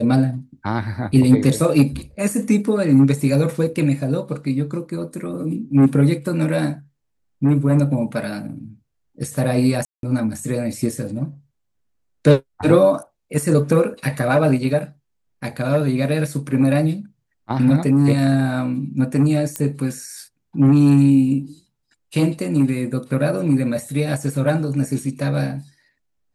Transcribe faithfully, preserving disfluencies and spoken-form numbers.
Guatemala. Ah, Y le ok. interesó, y ese tipo, el investigador fue el que me jaló, porque yo creo que otro, mi proyecto no era muy bueno como para estar ahí haciendo una maestría en ciencias, ¿no? Pero, Ajá, pero ese doctor acababa de llegar, acababa de llegar, era su primer año, y no ajá, ok. tenía, no tenía este, pues, ni gente ni de doctorado ni de maestría asesorando, necesitaba